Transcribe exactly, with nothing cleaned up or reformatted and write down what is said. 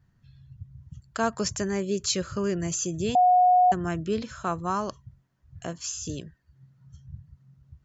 как установить чехлы на сиденья на автомобиль haval эф си